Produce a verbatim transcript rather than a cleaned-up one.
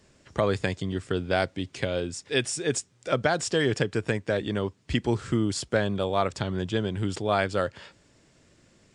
Probably thanking you for that, because it's it's a bad stereotype to think that, you know, people who spend a lot of time in the gym and whose lives are